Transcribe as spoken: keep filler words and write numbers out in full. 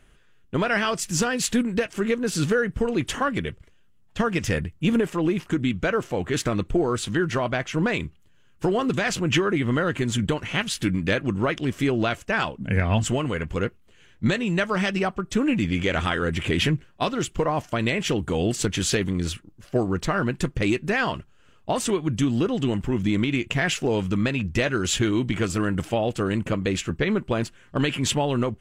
No matter how it's designed, student debt forgiveness is very poorly targeted. Targeted, even if relief could be better focused on the poor, severe drawbacks remain. For one, the vast majority of Americans who don't have student debt would rightly feel left out. Yeah. That's one way to put it. Many never had the opportunity to get a higher education. Others put off financial goals, such as saving for retirement, to pay it down. Also, it would do little to improve the immediate cash flow of the many debtors who, because they're in default or income-based repayment plans, are making small or no